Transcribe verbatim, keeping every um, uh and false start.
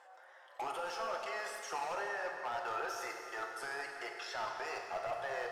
گزارش‌ها حاکی از شمار مدارسی که روز یکشنبه هدف